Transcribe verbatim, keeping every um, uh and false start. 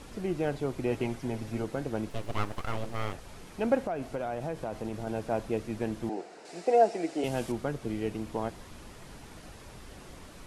सभी एजेंट्सों की रेटिंग्स में भी जीरो पॉइंट वन के बराबर आए हैं। नंबर फाइव पर आया है साथ निभाना साथिया सीजन टू, जिसने हासिल किए हैं two point three rating point.